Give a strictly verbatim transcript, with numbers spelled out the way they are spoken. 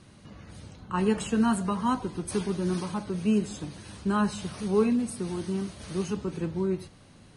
А якщо нас багато, то це буде набагато більше. Наші воїни сьогодні дуже потребують